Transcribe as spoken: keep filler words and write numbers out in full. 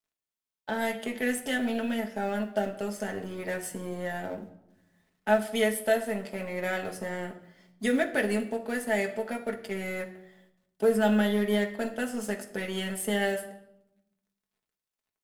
Ay, ¿qué crees que a mí no me dejaban tanto salir así a, a fiestas en general? O sea, yo me perdí un poco esa época porque pues la mayoría cuenta sus experiencias